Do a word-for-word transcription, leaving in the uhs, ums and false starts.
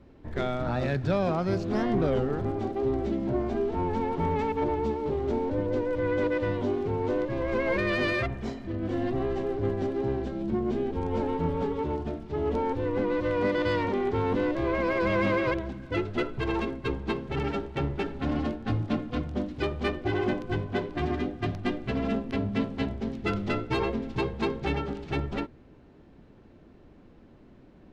I adore this number.